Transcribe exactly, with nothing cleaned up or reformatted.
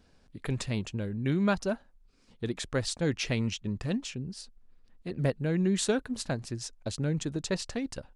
It contained no new matter. It expressed no changed intentions. It met no new circumstances as known to the testator.